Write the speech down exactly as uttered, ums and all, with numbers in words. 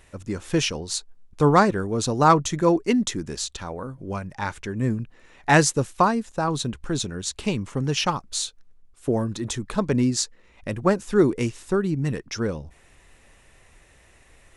of the officials, the writer was allowed to go into this tower one afternoon as the five thousand prisoners came from the shops, formed into companies, and went through a thirty-minute drill.